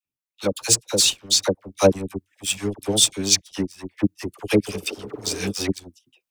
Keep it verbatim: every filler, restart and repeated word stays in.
La prestation s'accompagne de plusieurs danseuses qui exécutent des chorégraphies aux airs exotiques.